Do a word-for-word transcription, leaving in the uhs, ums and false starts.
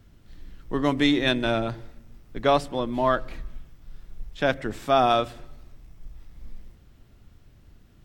We're going to be in uh, the Gospel of Mark, chapter five.